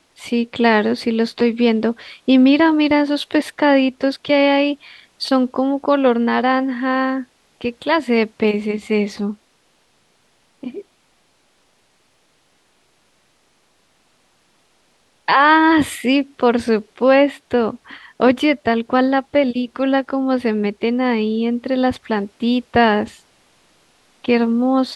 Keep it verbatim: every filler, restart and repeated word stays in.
Sí, claro, sí lo estoy viendo. Y mira, mira esos pescaditos que hay ahí, son como color naranja. ¿Qué clase de pez es eso? Eh, Ah, sí, por supuesto. Oye, tal cual la película, como se meten ahí entre las plantitas. Qué hermoso.